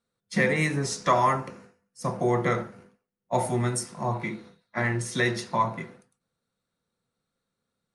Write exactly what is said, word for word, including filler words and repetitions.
Cherry is a staunch supporter of women's hockey and sledge hockey.